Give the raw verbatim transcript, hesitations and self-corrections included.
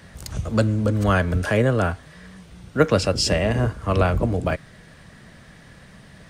Bên bên ngoài mình thấy nó là rất là sạch sẽ ha. Họ làm có một bài